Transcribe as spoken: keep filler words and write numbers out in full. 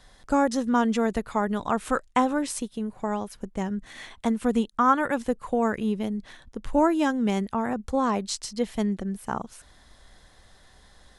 Guards of Monsieur the Cardinal are forever seeking quarrels with them, and for the honor of the corps even, the poor young men are obliged to defend themselves.